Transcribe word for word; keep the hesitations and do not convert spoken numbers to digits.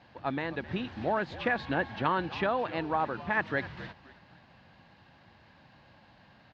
Amanda Peet, Morris Chestnut, John Cho, and Robert Patrick.